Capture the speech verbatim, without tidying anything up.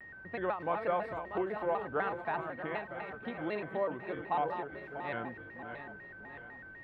Think about myself, pull your foot off the ground as fast as you can. Keep leaning forward with good posture. And, and